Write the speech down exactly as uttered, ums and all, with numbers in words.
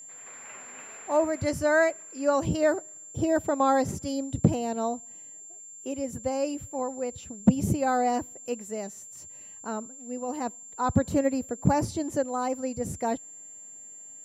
Over dessert, you'll hear, hear from our esteemed panel. It is they for which B C R F exists. Um, we will have opportunity for questions and lively discussion.